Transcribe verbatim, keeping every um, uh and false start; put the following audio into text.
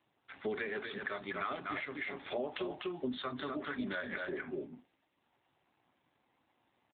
wurde er zum Kardinalbischof von Porto und Santa Rufina erhoben.